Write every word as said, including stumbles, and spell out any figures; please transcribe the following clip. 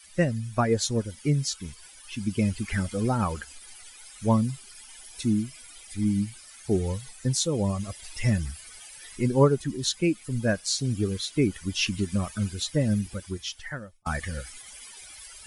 Then, by a sort of instinct, she began to count aloud. One, two, three, four, and so on up to ten, in order to escape from that singular state which she did not understand, but which terrified her.